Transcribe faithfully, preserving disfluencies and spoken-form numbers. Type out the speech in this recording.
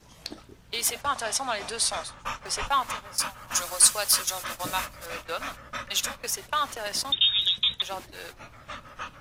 Et c'est pas intéressant dans les deux sens. C'est pas intéressant quand je reçois ce genre de remarques d'hommes, mais je trouve que c'est pas intéressant ce genre de